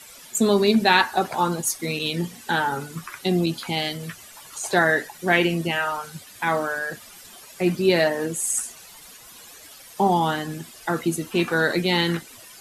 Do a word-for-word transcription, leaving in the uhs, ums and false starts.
So I'm going to leave that up on the screen, um, and we can start writing down our ideas on our piece of paper. Again,